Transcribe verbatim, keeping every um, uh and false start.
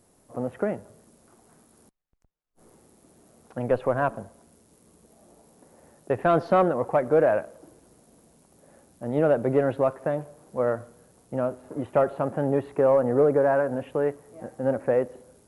on the screen. And guess what happened? They found some that were quite good at it. And you know that beginner's luck thing where, you know, you start something, new skill, and you're really good at it initially, yeah. and then it fades?